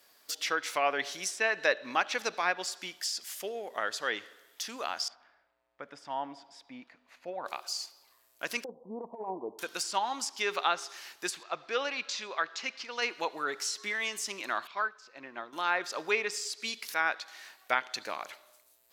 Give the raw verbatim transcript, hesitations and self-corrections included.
church father, he said that much of the Bible speaks for, or sorry, to us, but the Psalms speak for us. I think that's beautiful language, that the Psalms give us this ability to articulate what we're experiencing in our hearts and in our lives, a way to speak that back to God.